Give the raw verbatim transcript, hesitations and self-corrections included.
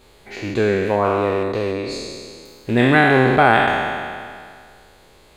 can do it via the L E Ds, and then round the back